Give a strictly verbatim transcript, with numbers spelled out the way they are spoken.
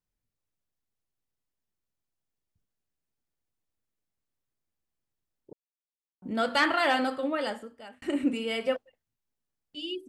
No tan raro, no como el azúcar, diría yo. Sí,